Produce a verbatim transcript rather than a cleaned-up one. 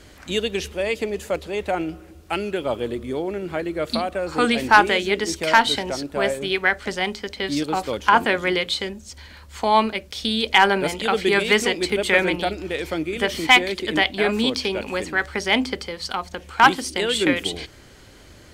Ihre Gespräche mit Vertretern anderer Religionen, Heiliger Vater, sind Holy Father, your discussions with the representatives of other religions form a key element of your visit to Germany. The fact that you're meeting with representatives of the Protestant Church